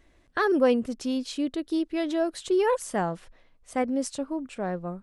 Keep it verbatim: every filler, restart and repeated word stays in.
"I'm going to teach you to keep your jokes to yourself," said Mister Hoopdriver.